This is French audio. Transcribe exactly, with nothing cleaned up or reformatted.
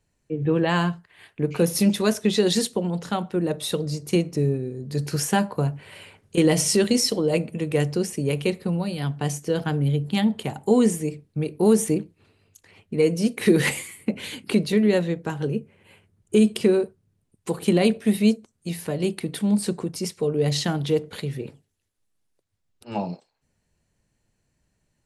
Les dollars, le costume, tu vois ce que je veux dire, juste pour montrer un peu l'absurdité de, de tout ça, quoi. Et la cerise sur la- le gâteau, c'est il y a quelques mois, il y a un pasteur américain qui a osé, mais osé. Il a dit que, que Dieu lui avait parlé et que pour qu'il aille plus vite, il fallait que tout le monde se cotise pour lui acheter un jet privé. Non.